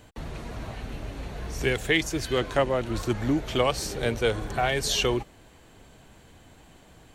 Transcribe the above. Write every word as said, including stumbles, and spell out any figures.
Their faces were covered with the blue cloth and their eyes showed